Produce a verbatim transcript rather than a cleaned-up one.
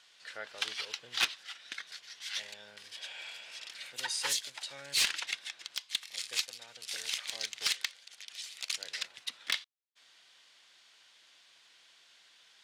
crack all these open, and for the sake of time, I'll get them out of their cardboard right now.